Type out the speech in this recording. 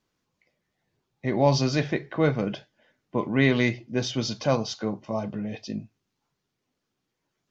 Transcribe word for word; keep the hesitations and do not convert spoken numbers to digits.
It was as if it quivered, but really this was a telescope vibrating.